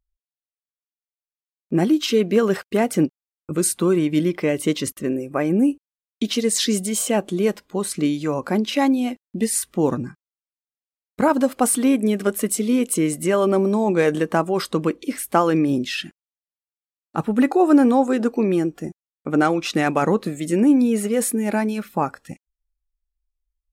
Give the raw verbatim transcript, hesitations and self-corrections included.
Наличие белых пятен в истории Великой Отечественной войны и через шестьдесят лет после ее окончания бесспорно. Правда, в последние двадцатилетия сделано многое для того, чтобы их стало меньше. Опубликованы новые документы, в научный оборот введены неизвестные ранее факты.